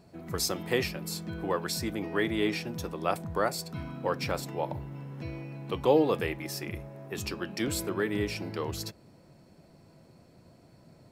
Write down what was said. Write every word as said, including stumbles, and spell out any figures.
for some patients who are receiving radiation to the left breast or chest wall. The goal of A B C is to reduce the radiation dose